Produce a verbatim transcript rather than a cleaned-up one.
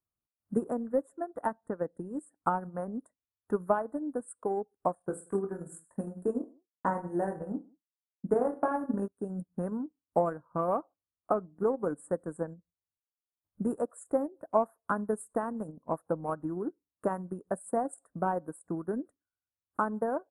The enrichment activities are meant to widen the scope of the student's thinking and learning, thereby making him or her a global citizen. The extent of understanding of the module can be assessed by the student under